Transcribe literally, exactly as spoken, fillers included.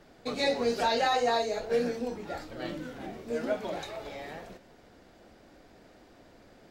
Get me, yeah, yeah, yeah, when we move it down.